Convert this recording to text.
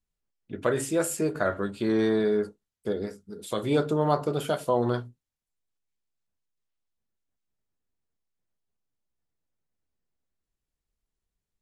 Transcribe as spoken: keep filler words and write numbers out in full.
E parecia ser, cara, porque é, só via a turma matando o chefão, né?